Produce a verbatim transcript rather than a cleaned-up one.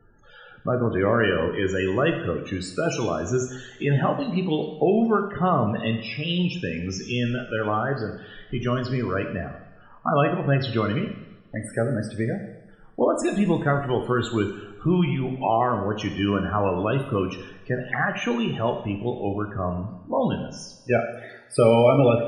Michael DiOrio is a life coach who specializes in helping people overcome and change things in their lives, and he joins me right now. Hi, Michael. Thanks for joining me. Thanks, Kevin. Nice to be here. Well, let's get people comfortable first with who you are and what you do and how a life coach can actually help people overcome loneliness. Yeah. So I'm a life